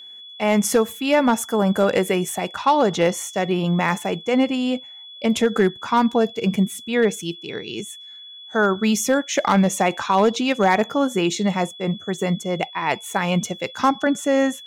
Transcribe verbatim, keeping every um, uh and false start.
And Sofia Moskalenko is a psychologist studying mass identity, intergroup conflict, and conspiracy theories. Her research on the psychology of radicalization has been presented at scientific conferences,